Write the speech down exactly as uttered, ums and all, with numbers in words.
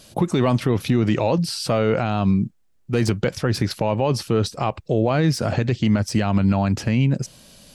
quickly run through a few of the odds. So um, these are Bet three sixty-five odds. First up, always, uh, Hideki Matsuyama nineteen,